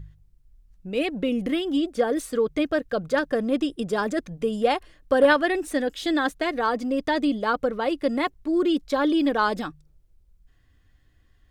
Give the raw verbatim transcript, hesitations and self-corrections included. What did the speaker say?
में बिल्डरें गी जल स्रोतें पर कब्जा करने दी इजाजत देइयै पर्यावरण संरक्षण आस्तै राजनेता दी लापरवाही कन्नै पूरी चाल्ली नराज आं।